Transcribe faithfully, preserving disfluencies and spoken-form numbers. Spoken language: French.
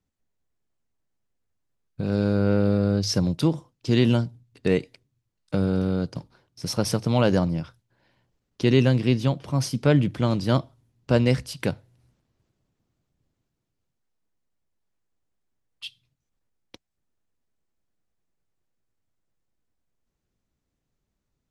Euh, c'est à mon tour. Quel est l'in... eh, euh, attends, ça sera certainement la dernière. Quel est l'ingrédient principal du plat indien Paneer Tikka?